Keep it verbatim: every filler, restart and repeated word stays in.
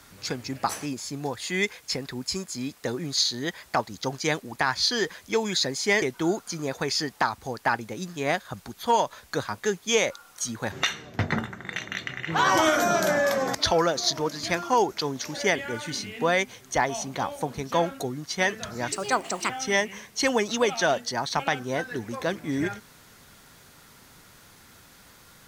春军绑定心莫虚，前途清吉得运时，到底中间无大事。忧郁神仙解读，今年会是大破大立的一年，很不错，各行各业机会。 抽了十多支签后，终于出现连续醒杯。嘉义新港奉天宫国运签同样抽中中上签，签文意味着只要上半年努力耕耘。